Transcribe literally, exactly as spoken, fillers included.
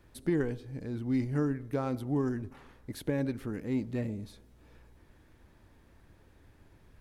Spirit, as we heard God's Word expanded for eight days.